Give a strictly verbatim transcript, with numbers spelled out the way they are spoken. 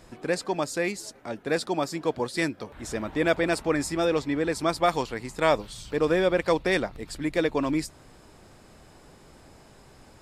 tres coma seis al tres coma cinco por ciento y se mantiene apenas por encima de los niveles más bajos registrados. Pero debe haber cautela, explica el economista.